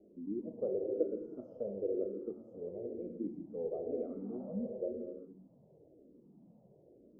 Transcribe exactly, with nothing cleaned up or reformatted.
è quello che deve trascendere la situazione in cui si trova, negando ogni sua limitazione.